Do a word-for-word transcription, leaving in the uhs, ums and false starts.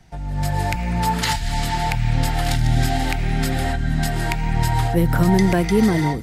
Willkommen bei GEMALO.